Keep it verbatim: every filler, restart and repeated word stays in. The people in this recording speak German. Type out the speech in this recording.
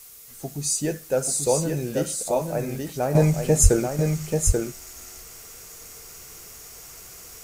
Fokussiert das Sonnenlicht auf einen kleinen Kessel.